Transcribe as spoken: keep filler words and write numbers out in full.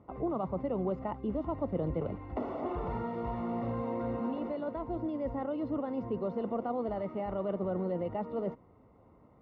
uno bajo cero en Huesca y dos bajo cero en Teruel. Ni pelotazos ni desarrollos urbanísticos. El portavoz de la D G A, Roberto Bermúdez de Castro,